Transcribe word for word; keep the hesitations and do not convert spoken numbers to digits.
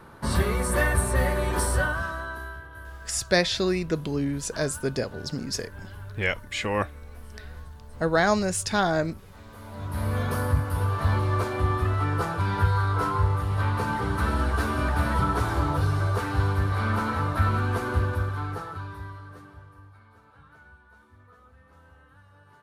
Especially the blues as the devil's music. Yeah, sure. Around this time,